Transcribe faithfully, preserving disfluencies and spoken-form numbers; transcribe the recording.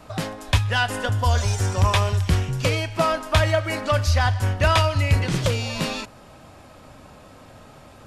That's the police gone. Keep on firing gunshot down in the street.